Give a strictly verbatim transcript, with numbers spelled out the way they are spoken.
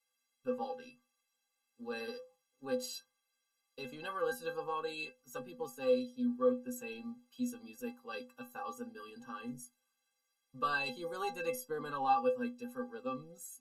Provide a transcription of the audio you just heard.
Vivaldi, which, which, if you've never listened to Vivaldi, some people say he wrote the same piece of music like a thousand million times. But he really did experiment a lot with like different rhythms